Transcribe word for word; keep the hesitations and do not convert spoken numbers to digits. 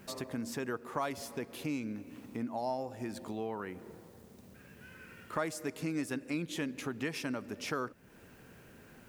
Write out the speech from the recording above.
to consider Christ the King in all his glory. Christ the King is an ancient tradition of the church.